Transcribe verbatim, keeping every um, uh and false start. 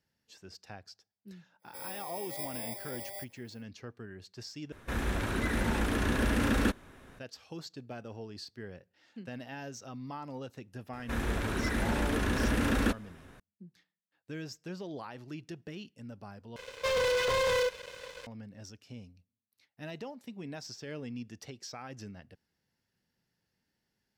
this text. Mm. I always want to encourage preachers and interpreters to see the that's hosted by the Holy Spirit mm. than as a monolithic divine word that's all in the same harmony. Mm. There's there's a lively debate in the Bible of Solomon as a king. And I don't think we necessarily need to take sides in that debate.